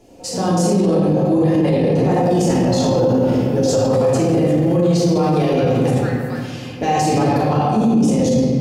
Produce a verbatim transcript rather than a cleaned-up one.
Se on silloin, kun ne löytävät isäntäsolun, jossa voivat sitten monistua ja leviä. Pääsy vaikkapa ihmisen